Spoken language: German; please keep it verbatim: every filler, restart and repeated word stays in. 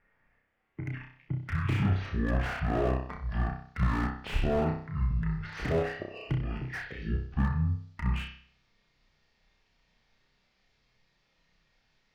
Dieser Vorschlag wird derzeit in den Facharbeitsgruppen des